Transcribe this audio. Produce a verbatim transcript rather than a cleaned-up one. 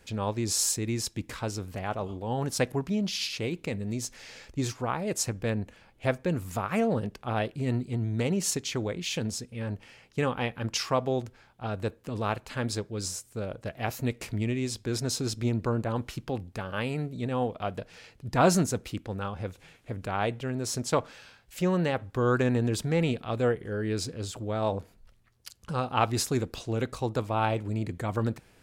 in all these cities because of that alone. It's like we're being shaken, and these these riots have been have been violent uh, in in many situations. And you know, I, I'm troubled uh, that a lot of times it was the the ethnic communities, businesses being burned down, people dying. You know, uh, the, dozens of people now have have died during this, and so feeling that burden. And there's many other areas as well. Uh, obviously, the political divide. We need a government